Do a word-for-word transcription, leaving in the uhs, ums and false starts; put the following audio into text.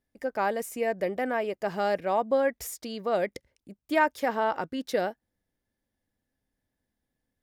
एककालस्य दण्डनायकः Robert Stewart इत्याख्यः अपि च